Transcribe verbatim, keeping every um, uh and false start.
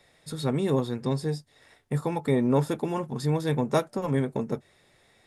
sus amigos. Entonces, es como que no sé cómo nos pusimos en contacto. A mí me contactó